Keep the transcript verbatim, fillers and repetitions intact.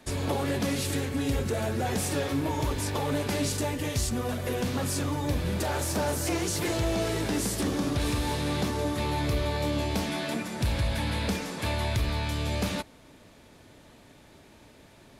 Ohne dich fehlt mir der letzte Mut. Ohne dich denk ich nur immer zu. Das, was ich will, bist du.